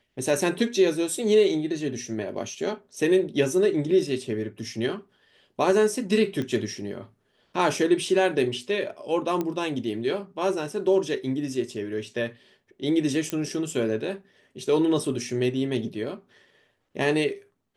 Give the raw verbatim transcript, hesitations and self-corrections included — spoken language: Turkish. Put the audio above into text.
Mesela sen Türkçe yazıyorsun, yine İngilizce düşünmeye başlıyor. Senin yazını İngilizce çevirip düşünüyor. Bazense direkt Türkçe düşünüyor. Ha şöyle bir şeyler demişti, oradan buradan gideyim diyor. Bazense doğruca İngilizceye çeviriyor. İşte İngilizce şunu şunu söyledi. İşte onu nasıl düşünmediğime gidiyor. Yani